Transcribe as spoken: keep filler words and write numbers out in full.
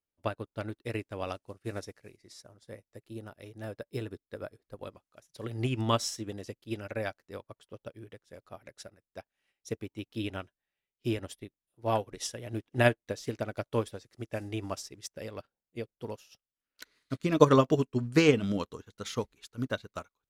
vaikuttaa nyt eri tavalla kuin finanssikriisissä, on se, että Kiina ei näytä elvyttävää yhtä voimakkaasti. Se oli niin massiivinen se Kiinan reaktio kaksituhattayhdeksän ja kahdeksan, että se piti Kiinan hienosti vauhdissa, ja nyt näyttää siltä ainakaan toistaiseksi mitään niin massiivista ei ole, ei ole tulossa. No, Kiinan kohdalla on puhuttu V-muotoisesta shokista. Mitä se tarkoittaa?